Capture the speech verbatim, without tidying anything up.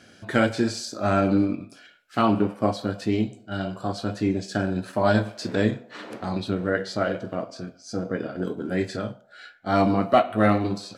Curtis, um, founder of Class thirteen. Um, Class thirteen is turning five today, um, so we're very excited about to celebrate that a little bit later. Um, my background,